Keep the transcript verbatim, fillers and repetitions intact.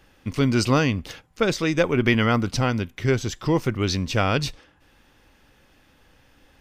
in Flinders Lane. Firstly, that would have been around the time that Curtis Crawford was in charge.